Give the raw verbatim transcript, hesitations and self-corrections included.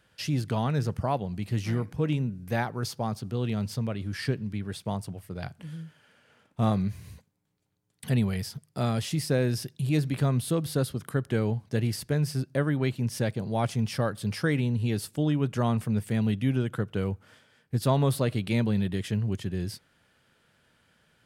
she's gone is a problem because you're putting that responsibility on somebody who shouldn't be responsible for that. Mm-hmm. Um. Anyways, uh, she says he has become so obsessed with crypto that he spends his every waking second watching charts and trading. He is fully withdrawn from the family due to the crypto. It's almost like a gambling addiction, which it is.